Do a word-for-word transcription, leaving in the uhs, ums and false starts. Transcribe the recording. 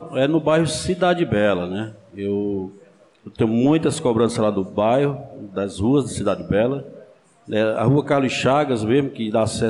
É no bairro Cidade Bela, né? Eu, eu tenho muitas cobranças lá do bairro, das ruas da Cidade Bela. É, a rua Carlos Chagas mesmo, que dá acesso